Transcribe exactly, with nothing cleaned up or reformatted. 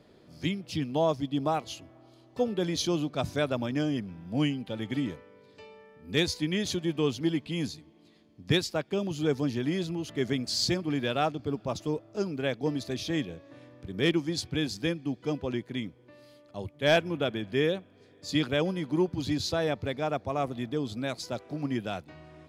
vinte e nove de março, com um delicioso café da manhã e muita alegria. Neste início de dois mil e quinze, destacamos os evangelismos que vem sendo liderado pelo pastor André Gomes Teixeira, primeiro vice-presidente do Campo Alecrim. Ao término da B D, se reúne grupos e sai a pregar a palavra de Deus nesta comunidade.